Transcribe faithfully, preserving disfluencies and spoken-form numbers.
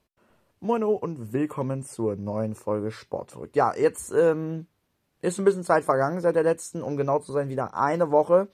Moino und willkommen zur neuen Folge Sportverrückt. Ja, jetzt ähm, ist ein bisschen Zeit vergangen seit der letzten, um genau zu sein, wieder eine Woche.